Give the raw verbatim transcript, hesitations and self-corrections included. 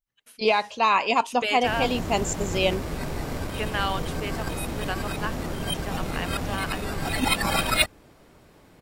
Ja, klar, ihr habt noch keine Später, Kelly-Fans gesehen. genau, und später mussten wir dann noch lachen, als ich dann auf einmal da angefangen habe.